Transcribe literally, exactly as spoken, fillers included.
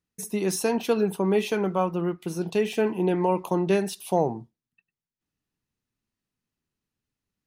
It's the essential information about the representation in a more condensed form.